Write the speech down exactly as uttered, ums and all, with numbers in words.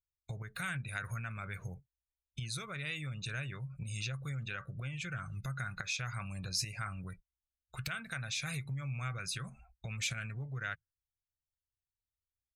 obwe kandi hariho n'amabeho. Izooba lyayeyongerayo nihija kweyongera kugwa enjura mpaka nka shaaha mwenda z'ihangwe. Kutandika na shaaha ikumi omu mwabazyo omushana nibwo gura